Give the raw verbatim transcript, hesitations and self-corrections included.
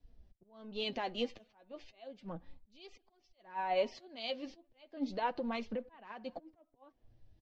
O ambientalista Fábio Feldman disse considerar Aécio Neves o pré-candidato mais preparado e com propostas